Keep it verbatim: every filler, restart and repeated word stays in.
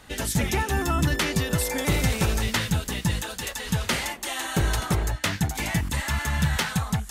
Together on the digital screen. Digital, digital, digital, get down, get down.